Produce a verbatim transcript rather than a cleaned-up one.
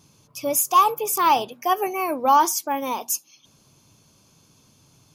To stand beside Governor Ross Barnett.